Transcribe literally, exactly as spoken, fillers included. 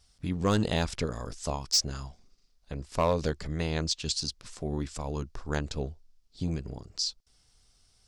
We run after our thoughts now, and follow their commands just as before we followed parental, human ones.